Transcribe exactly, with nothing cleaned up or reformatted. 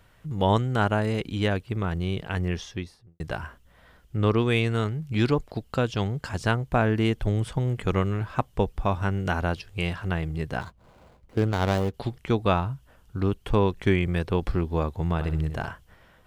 먼 나라의 이야기만이 아닐 수 있습니다. 노르웨이는 유럽 국가 중 가장 빨리 동성 결혼을 합법화한 나라 중에 하나입니다. 그 나라의 국교가 루터교임에도 불구하고 말입니다.